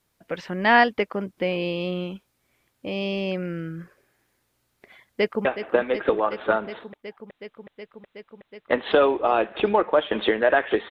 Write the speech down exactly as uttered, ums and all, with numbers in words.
personal, te conté em, de cómo... Yeah, that makes a lot of sense. And so uh, two more questions here, and that actually